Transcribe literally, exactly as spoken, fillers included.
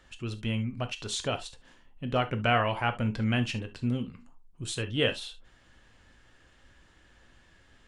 It was being much discussed, and Doctor Barrow happened to mention it to Newton, who said yes.